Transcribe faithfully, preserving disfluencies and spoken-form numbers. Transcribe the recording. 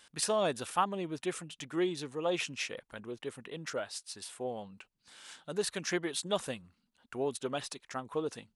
Besides, a family with different degrees of relationship and with different interests is formed, and this contributes nothing towards domestic tranquillity.